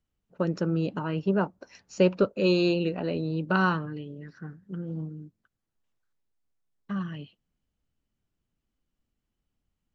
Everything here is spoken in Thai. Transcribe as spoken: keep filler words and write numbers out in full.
ควรจะมีอะไรที่แบบเซฟตัวเองหรืออะไรอย่างนี้บ้างอะไรอย่างเงี้ยค่ะอืมใช่